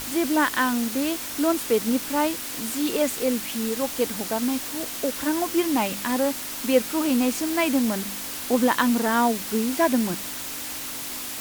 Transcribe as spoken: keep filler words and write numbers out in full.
जेब्ला आं बे लन्चपेडनिफ्राय G S L भि रकेट हगारनायखौ अख्राङाव बिरनाय आरो बेरफ्रुहैनायसिम नायदोंमोन, अब्ला आं राव गैयै जादोंमोन।